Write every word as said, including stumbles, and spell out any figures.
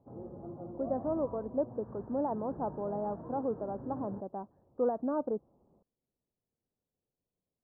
Kuidas olukord lõplikult mõlema osapoole jaoks rahuldavalt lahendada, tuleb naabrid